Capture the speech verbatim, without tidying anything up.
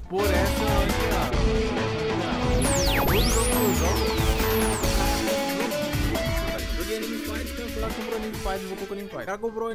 Por essa aqui, ó. Todo jogo que eu jogo. Joguei Anime Fight, cancelado, comprou Anime Fight, voltou com Anime Fight. O cara comprou